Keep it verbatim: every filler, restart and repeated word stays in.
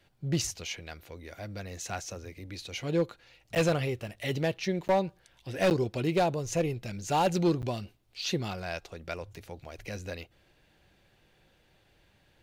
biztos, hogy nem fogja. Ebben én száz százalékig biztos vagyok. Ezen a héten egy meccsünk van, az Európa Ligában szerintem Salzburgban simán lehet, hogy Belotti fog majd kezdeni.